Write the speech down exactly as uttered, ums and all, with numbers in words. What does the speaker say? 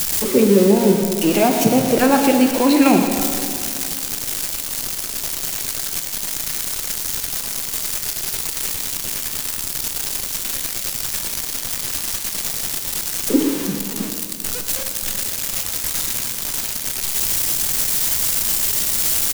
Cógelo. Tira, tira, tira la pierna y cógelo.